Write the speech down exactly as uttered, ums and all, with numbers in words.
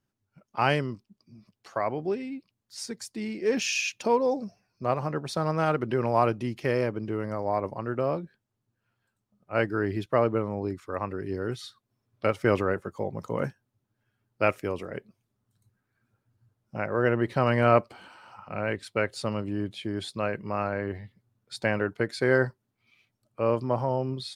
I'm probably sixty-ish total. Not one hundred percent on that. I've been doing a lot of D K. I've been doing a lot of underdog. I agree. He's probably been in the league for one hundred years. That feels right for Colt McCoy. That feels right. All right, we're going to be coming up. I expect some of you to snipe my standard picks here of Mahomes